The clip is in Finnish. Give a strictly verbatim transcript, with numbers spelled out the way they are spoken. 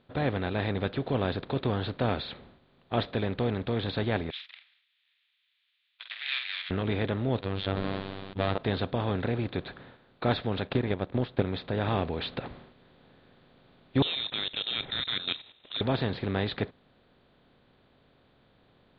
Päivänä lähenivät jukolaiset kotoansa taas, astelen toinen toisensa jäljessä. Oli heidän muotonsa, vaatteensa pahoin revityt, kasvonsa kirjavat mustelmista ja haavoista. Vasen silmä iskettiin